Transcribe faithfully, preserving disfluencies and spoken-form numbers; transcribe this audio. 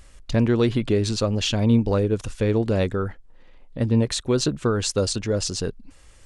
Tenderly he gazes on the shining blade of the fatal dagger, and in exquisite verse thus addresses it.